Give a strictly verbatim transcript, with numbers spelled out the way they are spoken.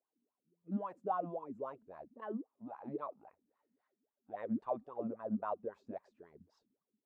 No, it's not always like that. I don't. I haven't talked to a lot of men about their sex dreams.